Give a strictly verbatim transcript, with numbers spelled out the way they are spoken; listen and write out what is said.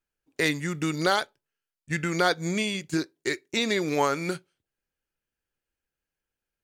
and you do not you do not need to, anyone